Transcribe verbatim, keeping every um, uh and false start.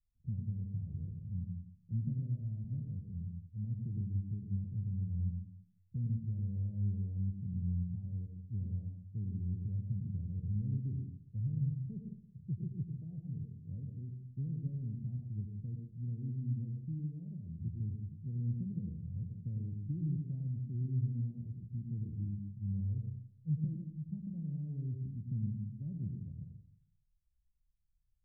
to identify with. And, and you talk about uh, networking. In my school, we do big networking events, bringing together all the alums from the entire, you know, last thirty years. They all come together, and what do they do? They hang out with their classmates, right? They, they don't go and talk to the folks, you know, even like feeling out of them because it's a little intimidating, right? So doing the tried and true, hanging out with the people that you, you know. And so you talk about a lot of ways that you can leverage that.